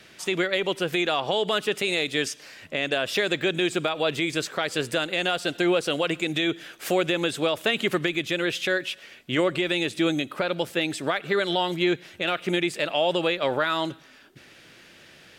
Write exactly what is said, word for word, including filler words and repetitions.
See, we were able to feed a whole bunch of teenagers and uh, share the good news about what Jesus Christ has done in us and through us and what he can do for them as well. Thank you for being a generous church. Your giving is doing incredible things right here in Longview, in our communities, and all the way around.